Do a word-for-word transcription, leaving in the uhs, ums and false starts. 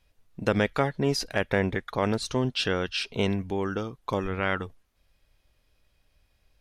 The McCartneys attended Cornerstone Church in Boulder, Colorado.